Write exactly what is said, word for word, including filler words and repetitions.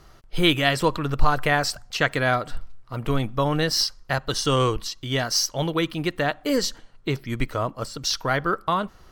Hey guys, welcome to the podcast. Check it out. I'm doing bonus episodes. Yes, only way you can get that is if you become a subscriber on